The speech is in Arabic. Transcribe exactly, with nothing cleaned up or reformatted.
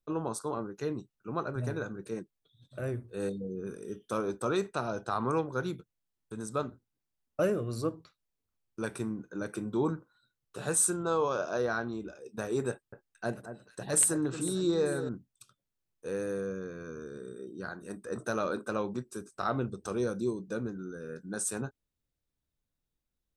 اللي هم اصلهم امريكاني، اللي هم الامريكان اه. الامريكان. ايوه. آه، الط- طريقه تع- تعاملهم غريبه بالنسبه لنا. ايوه بالظبط. لكن لكن دول تحس انه يعني لا، ده ايه ده؟ أنت- تحس ان في آم، آه، يعني انت انت لو انت لو جيت تتعامل بالطريقه دي قدام ال- الناس هنا،